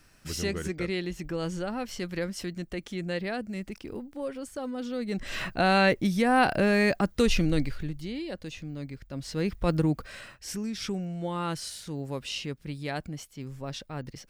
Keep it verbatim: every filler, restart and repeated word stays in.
Всех загорелись так. глаза, все прям сегодня такие нарядные, такие, о боже, сам Ожогин. А, я э, от очень многих людей, от очень многих там своих подруг слышу массу вообще приятностей в ваш адрес.